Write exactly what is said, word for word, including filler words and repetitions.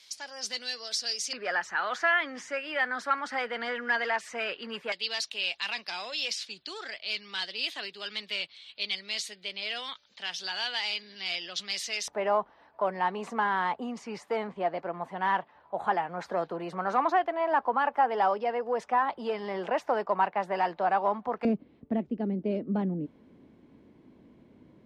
Buenas tardes de nuevo, soy Silvia Lasaosa. Enseguida nos vamos a detener en una de las eh, iniciativas que arranca hoy, es Fitur en Madrid, habitualmente en el mes de enero, trasladada en eh, los meses. Pero con la misma insistencia de promocionar, ojalá, nuestro turismo. Nos vamos a detener en la comarca de La Hoya de Huesca y en el resto de comarcas del Alto Aragón porque prácticamente van unidos.